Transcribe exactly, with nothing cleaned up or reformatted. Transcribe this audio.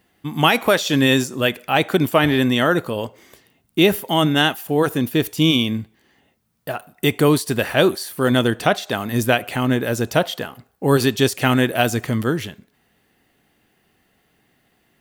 My question is, like, I couldn't find it in the article. If on that fourth and fifteen, uh, it goes to the house for another touchdown, is that counted as a touchdown? Or is it just counted as a conversion?